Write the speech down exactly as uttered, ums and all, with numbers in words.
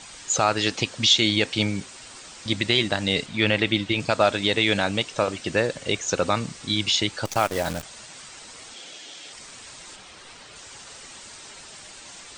sadece tek bir şeyi yapayım gibi değil de hani yönelebildiğin kadar yere yönelmek tabii ki de ekstradan iyi bir şey katar yani.